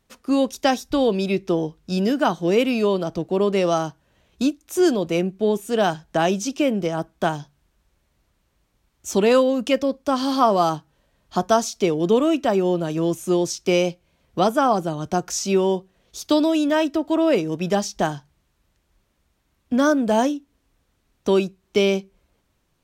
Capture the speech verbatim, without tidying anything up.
服を着た人を見ると犬が吠えるようなところでは、一通の電報すら大事件であった。それを受け取った母は、果たして驚いたような様子をして、わざわざ私を人のいないところへ呼び出した。なんだいと言って、